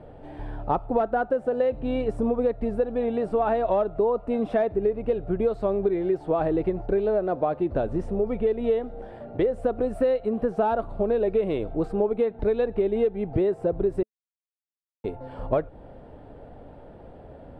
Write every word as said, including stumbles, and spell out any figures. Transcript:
आपको बताते चले कि इस मूवी का टीजर भी रिलीज हुआ है और दो तीन शायद लिरिकल वीडियो सॉन्ग भी रिलीज हुआ है, लेकिन ट्रेलर आना बाकी था। जिस मूवी के लिए बेसब्री से इंतजार होने लगे हैं, उस मूवी के ट्रेलर के लिए भी बेसब्री से और